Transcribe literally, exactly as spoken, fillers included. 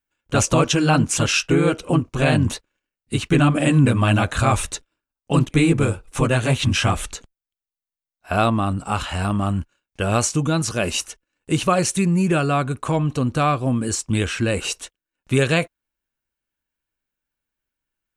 Das deutsche Land zerstört und brennt. Ich bin am Ende meiner Kraft und bebe vor der Rechenschaft. Hermann, ach Hermann, da hast du ganz recht. Ich weiß, die Niederlage kommt und darum ist mir schlecht. Wir recken